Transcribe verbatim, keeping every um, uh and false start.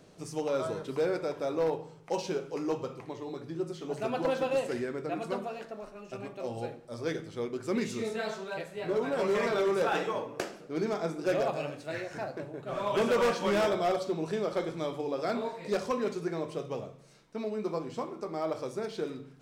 זה סבורה הזאת, שבאמת אתה לא, או שלא בטוח, כמו שהוא מגדיר את זה, שלא בטוח שתסיים את המצווה. למה אתה מברך את הברכה הראשונה אם אתה רוצה? אז רגע, אתה שואל בגזמית. מי שיודע שהוא לא יצליח. מעולה, מעולה, מעולה. אתם יודעים מה? אז רגע. לא, אבל המצווה היא אחת. בוא נדבר שנייה על המהלך שאתם הולכים, ואחר כך נעבור לר"ן, כי יכול להיות שזה גם הפשט בר"ן. אתם אומרים דבר ראשון, את המהלך הזה של